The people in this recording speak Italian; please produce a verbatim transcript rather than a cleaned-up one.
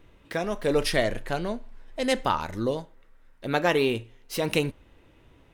che lo cercano e ne parlo e magari si anche in